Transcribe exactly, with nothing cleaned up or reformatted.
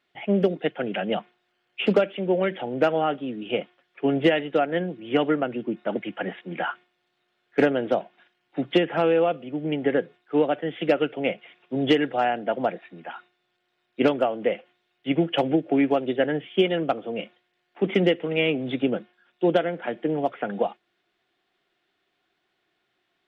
행동 패턴이라며 추가 침공을 정당화하기 위해 존재하지도 않은 위협을 만들고 있다고 비판했습니다. 그러면서 국제사회와 미국민들은 그와 같은 시각을 통해 문제를 봐야 한다고 말했습니다. 이런 가운데 미국 정부 고위 관계자는 씨엔엔 방송에 푸틴 대통령의 움직임은 또 다른 갈등 확산과